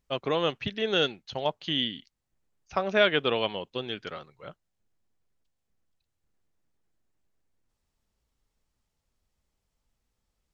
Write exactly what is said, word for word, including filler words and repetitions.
아, 그러면 피디는 정확히 상세하게 들어가면 어떤 일들을 하는 거야?